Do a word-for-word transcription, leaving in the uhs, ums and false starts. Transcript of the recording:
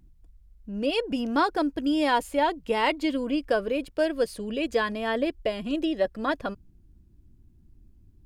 में बीमा कंपनियें आसेआ गैर जरूरी कवरेज पर वसूले जाने आह्‌ले पैहें दी रकमा थमां बड़ी निराश आं।